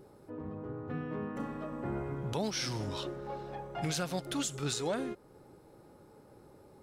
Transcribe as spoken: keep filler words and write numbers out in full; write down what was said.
Bonjour. Nous avons tous besoin